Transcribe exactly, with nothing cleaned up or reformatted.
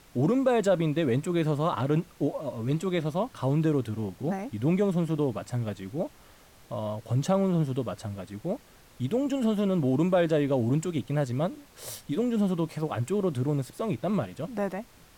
오른발잡이인데 왼쪽에 서서 아른, 오, 어, 왼쪽에 서서 가운데로 들어오고 네. 이동경 선수도 마찬가지고 어, 권창훈 선수도 마찬가지고 이동준 선수는 뭐 오른발잡이가 오른쪽에 있긴 하지만 이동준 선수도 계속 안쪽으로 들어오는 습성이 있단 말이죠. 네네.